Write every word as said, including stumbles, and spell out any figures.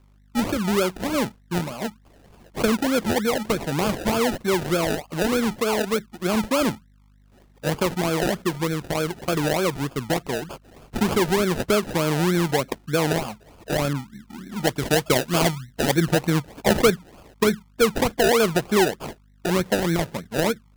You should be okay, you know. Same thing with my blood pressure. My highest was uh, one eighty-four over one twenty. And of course my watch has been in quite, quite a while with the buckles. He says, we're in the spec plan, we knew what they're now on what this worked out. Now, I didn't talk to him. I said, they, they checked all of the fluids, and they found nothing, right?